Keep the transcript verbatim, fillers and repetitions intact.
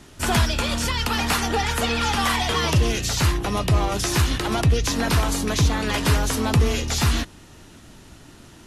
I'm a boss, I'm a bitch and a boss, I'ma shine like glass, I'm a bitch.